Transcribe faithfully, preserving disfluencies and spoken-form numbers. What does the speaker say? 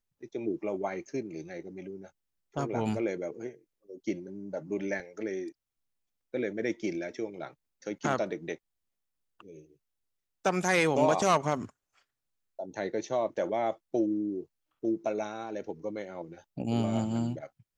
จมูกเราไวขึ้นหรือไงก็ไม่รู้นะช่วงหลังก็เลยแบบเฮ้ยกลิ่นมันแบบรุนแรงก็เลยก็เลยไม่ได้กินแล้วช่วงหลังเคยกินตอนเด็กๆตำไทยผมก็ชอบครับตำไทยก็ชอบแต่ว่าปูปูปลาร้าอะไรผมก็ไม่เอานะเพราะว่ามันแบบ